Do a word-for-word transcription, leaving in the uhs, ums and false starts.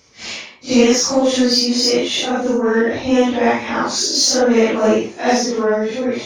Dance culture's usage of the word handbag house surveyed life as a derogatory